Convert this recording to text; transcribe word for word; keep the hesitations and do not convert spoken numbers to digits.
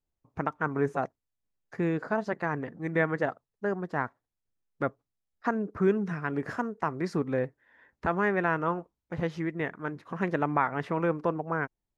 พนักงานบริษัทคือข้าราชการเนี่ยเงินเดือนมันจะเริ่มมาจากแบบขั้นพื้นฐานหรือขั้นต่ำที่สุดเลยทำให้เวลาน้องไปใช้ชีวิตเนี่ยมันค่อนข้างจะลำบากในช่วงเริ่มต้นมาก